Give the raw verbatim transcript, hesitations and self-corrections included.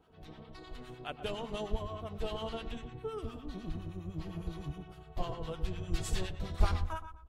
I don't know what I'm gonna do. All I do is sit and cry.